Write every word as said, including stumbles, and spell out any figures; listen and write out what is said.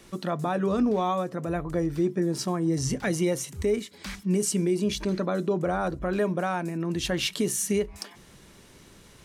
O trabalho anual é trabalhar com H I V e prevenção às I S Ts. Nesse mês a gente tem um trabalho dobrado para lembrar, né, não deixar esquecer